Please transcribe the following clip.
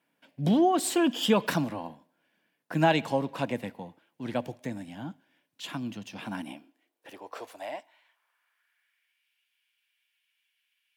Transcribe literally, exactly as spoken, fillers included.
무엇을 기억함으로 그날이 거룩하게 되고 우리가 복되느냐? 창조주 하나님, 그리고 그분의